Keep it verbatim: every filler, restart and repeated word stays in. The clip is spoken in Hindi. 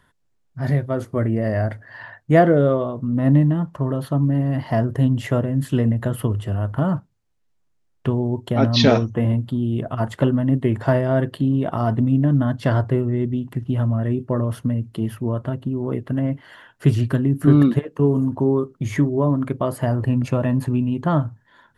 अरे बस बढ़िया यार। यार अ, मैंने ना थोड़ा सा मैं हेल्थ इंश्योरेंस लेने का सोच रहा था। तो क्या नाम अच्छा। बोलते हैं कि आजकल मैंने देखा यार कि आदमी ना ना चाहते हुए भी, क्योंकि हमारे ही पड़ोस में एक केस हुआ था कि वो इतने फिजिकली फिट हम्म। थे तो उनको इशू हुआ, उनके पास हेल्थ इंश्योरेंस भी नहीं था।